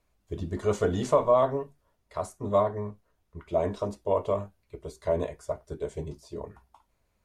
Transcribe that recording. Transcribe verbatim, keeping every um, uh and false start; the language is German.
Für die Begriffe Lieferwagen, Kastenwagen und Kleintransporter gibt es keine exakte Definition.